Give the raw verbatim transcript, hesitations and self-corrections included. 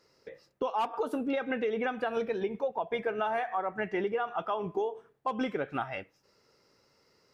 तो आपको सिंपली अपने टेलीग्राम चैनल के लिंक को कॉपी करना है और अपने टेलीग्राम अकाउंट को पब्लिक रखना है।